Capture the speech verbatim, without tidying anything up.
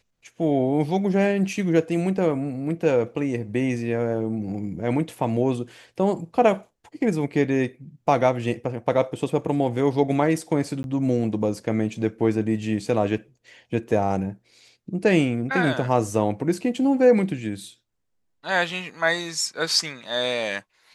Tipo, o jogo já é antigo, já tem muita, muita player base, é, é muito famoso. Então, cara, por que que eles vão querer pagar, gen- pa- pagar pessoas pra promover o jogo mais conhecido do mundo, basicamente, depois ali de, sei lá, G- GTA, né? Não tem, não tem muita É, razão. Por isso que a gente não vê muito disso. é, a gente, mas assim, é.